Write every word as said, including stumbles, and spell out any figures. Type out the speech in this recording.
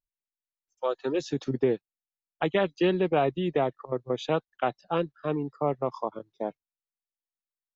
فاطمه ستوده: اگر جلد بعدی در کار باشد قطعا همین کار را خواهم کرد.